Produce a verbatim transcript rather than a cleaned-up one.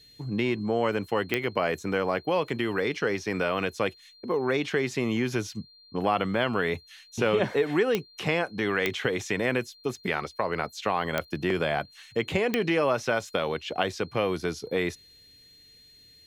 need more than four gigabytes. And they're like, well, it can do ray tracing though. And it's like, yeah, but ray tracing uses a lot of memory. So yeah. It really can't do ray tracing. And it's, let's be honest, probably not strong enough to do that. It can do D L S S though, which I suppose is a